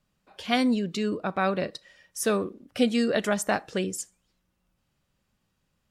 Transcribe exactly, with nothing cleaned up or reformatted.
can you do about it? So can you address that, please?